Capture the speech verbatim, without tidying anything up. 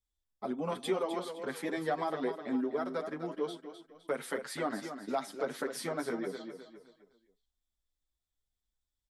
Algunos teólogos prefieren llamarle, en lugar de atributos, perfecciones, las perfecciones de Dios.